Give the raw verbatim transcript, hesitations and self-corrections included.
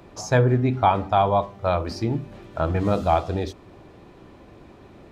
සැවිරිදි කාන්තාවක් විසින් මෙම ඝාතනය